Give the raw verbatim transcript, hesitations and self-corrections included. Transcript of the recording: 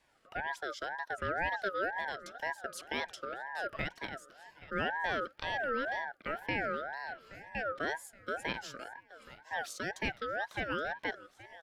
Conversation is a relative remote to subscribe to new podcasts. Remote and remote are very low, and this is Ashley. Our show taking with her on